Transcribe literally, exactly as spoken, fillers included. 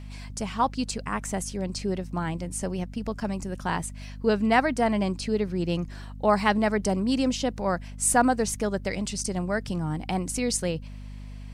to help you to access your intuitive mind. And so we have people coming to the class who have never done an intuitive reading or have never done mediumship or some other skill that they're interested in working on. And seriously,